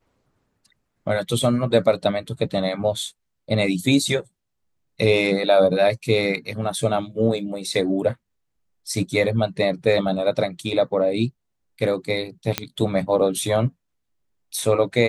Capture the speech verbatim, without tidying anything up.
Bueno, estos son los departamentos que tenemos en edificios. Eh, la verdad es que es una zona muy, muy segura. Si quieres mantenerte de manera tranquila por ahí, creo que esta es tu mejor opción. Solo que